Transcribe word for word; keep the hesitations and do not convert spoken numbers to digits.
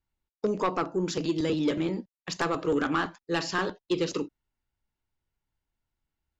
Un cop aconseguit l'aïllament, estava programat l'assalt i destrucció.